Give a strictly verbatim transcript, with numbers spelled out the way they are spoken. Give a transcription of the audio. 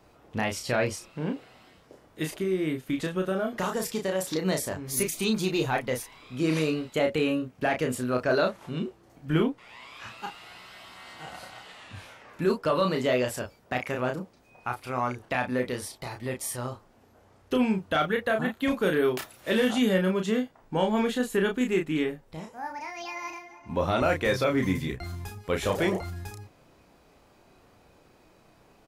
Nice choice. इसकी features बताना। कागज की तरह स्लिम है sir, sixteen GB hard disk, gaming, chatting, black and silver colour. Blue blue cover मिल जाएगा सर, पैक करवा दूं? After all tablet is tablet sir. तुम टैबलेट टैबलेट क्यों कर रहे हो? एलर्जी है ना मुझे, मॉम हमेशा सिरप ही देती है। बहाना कैसा भी दीजिए, पर शॉपिंग